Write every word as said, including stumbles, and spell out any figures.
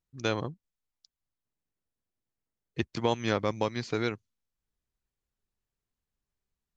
Demem. Etli bamya. Ben bamya severim.